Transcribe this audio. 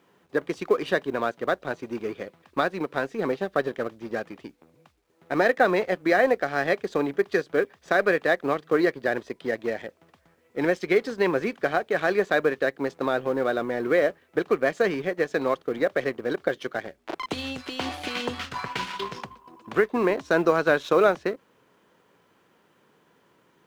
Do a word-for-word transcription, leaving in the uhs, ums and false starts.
जब किसी को इशा की नमाज के बाद फांसी दी गई है। माजी में फांसी हमेशा फजर के वक्त दी जाती थी। अमेरिका में एफ बी आई ने कहा है कि सोनी पिक्चर्स पर साइबर अटैक नॉर्थ कोरिया की जानिब से किया गया है। इन्वेस्टिगेटर्स ने मजीद कहा कि हालिया साइबर अटैक में इस्तेमाल होने वाला मेलवेयर बिल्कुल वैसा ही है जैसे नॉर्थ कोरिया पहले डेवलप कर चुका है। ब्रिटेन में सन दो हज़ार सोलह से